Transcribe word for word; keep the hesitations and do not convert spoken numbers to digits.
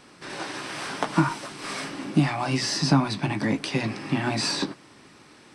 Oh. Yeah, well, he's, he's always been a great kid. You know, he's